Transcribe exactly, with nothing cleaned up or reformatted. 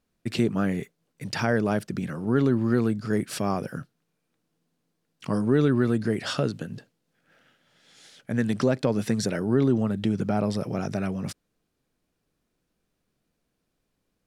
dedicate my entire life to being a really, really great father or a really, really great husband, and then neglect all the things that I really want to do, the battles that, what I, that I want to